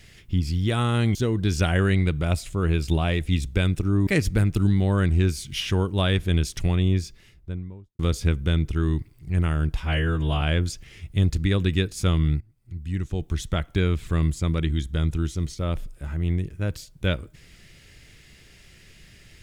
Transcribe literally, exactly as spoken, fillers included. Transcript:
He's young, so desiring the best for his life. He's been through, guy's been through more in his short life in his twenties than most of us have been through in our entire lives. And to be able to get some beautiful perspective from somebody who's been through some stuff, I mean, that's that.